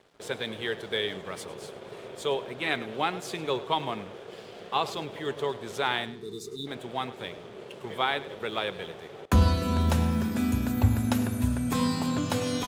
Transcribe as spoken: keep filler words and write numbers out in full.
Sitting here today in Brussels. So again, one single common Alstom Pure Torque design that is aimed to one thing, provide reliability.